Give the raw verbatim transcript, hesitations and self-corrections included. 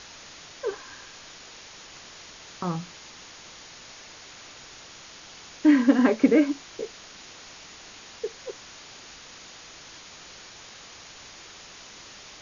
어. 아, 그래?